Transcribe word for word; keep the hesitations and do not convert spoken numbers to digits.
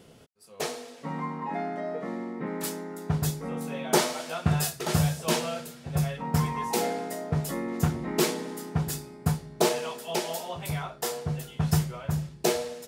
So, so say I, I've done that, and I solo, and then I do this here. And then I'll, I'll, I'll hang out, and then you just keep going.